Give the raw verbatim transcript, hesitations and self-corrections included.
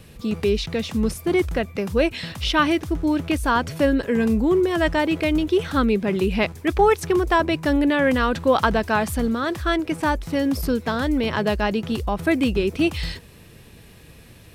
की पेशकश मुस्तरद करते हुए शाहिद कपूर के साथ फिल्म रंगून में अदाकारी करने की हामी भर ली है। रिपोर्ट्स के मुताबिक कंगना रनौत को अदाकार सलमान खान के साथ फिल्म सुल्तान में अदाकारी की ऑफर दी गई थी।